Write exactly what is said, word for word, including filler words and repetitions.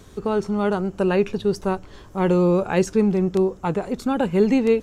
కావాల్సిన వాడు అంత లైట్లు చూస్తా వాడు ఐస్ క్రీమ్ తింటూ అది it's not a healthy way